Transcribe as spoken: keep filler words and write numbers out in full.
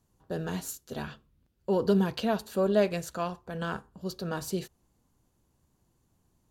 bemästra. Och de här kraftfulla egenskaperna hos de här siffrorna